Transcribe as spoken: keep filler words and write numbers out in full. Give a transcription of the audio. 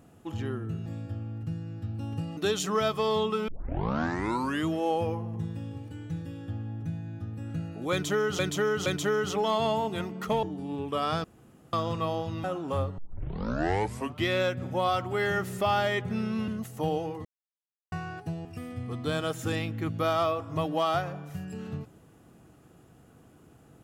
This revolutionary war, winters, winters, winters long and cold. I'm down on my luck. Forget what we're fighting for. But then I think about my wife.